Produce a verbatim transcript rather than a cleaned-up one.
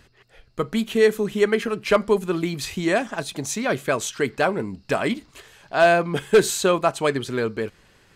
But be careful here. Make sure to jump over the leaves here. As you can see, I fell straight down and died. Um, so that's why there was a little bit